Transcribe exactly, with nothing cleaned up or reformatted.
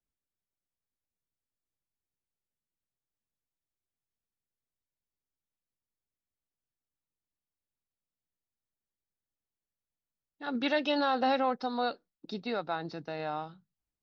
Yani bira genelde her ortama gidiyor bence de ya.